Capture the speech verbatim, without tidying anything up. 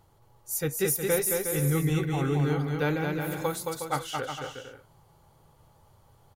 Cette espèce est nommée en l'honneur d'Alan Frost Archer.